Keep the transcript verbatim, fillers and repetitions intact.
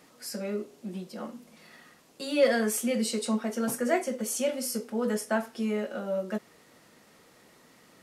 в свое видео. И следующее, о чем хотела сказать, это сервисы по доставке готовых.